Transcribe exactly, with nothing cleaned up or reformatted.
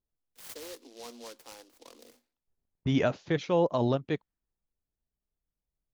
Say it one more time for me. The official Olympic